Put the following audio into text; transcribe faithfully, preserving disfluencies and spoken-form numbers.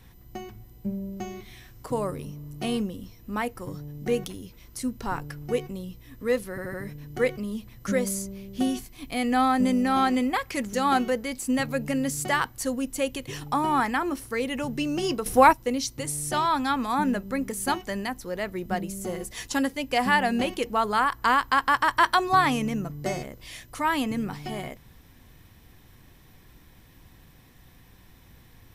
Corey, Amy, Michael, Biggie, Tupac, Whitney, River, Britney, Chris, Heath, and on and on. And I could on, but it's never gonna stop till we take it on. I'm afraid it'll be me before I finish this song. I'm on the brink of something, that's what everybody says. Trying to think of how to make it while I, I, I, I, I, I'm lying in my bed, crying in my head.